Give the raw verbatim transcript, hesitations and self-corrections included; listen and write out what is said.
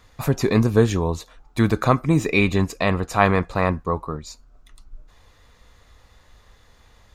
Offered to individuals through the company's agents and retirement plan brokers.